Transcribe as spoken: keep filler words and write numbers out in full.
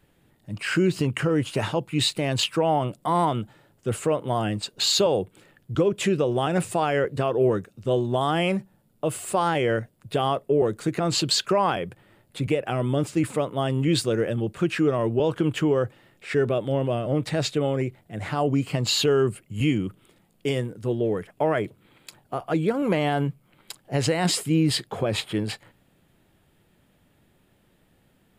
and truth and courage to help you stand strong on the front lines. So go to the line of fire dot org, the line of fire dot org. Click on subscribe to get our monthly Frontline newsletter, and we'll put you in our welcome tour, share about more of my own testimony and how we can serve you in the Lord. All right. Uh, a young man has asked these questions.